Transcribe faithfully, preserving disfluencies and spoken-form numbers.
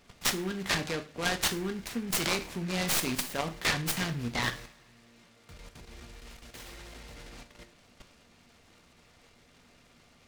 좋은 가격과 좋은 품질에 구매할 수 있어 감사합니다.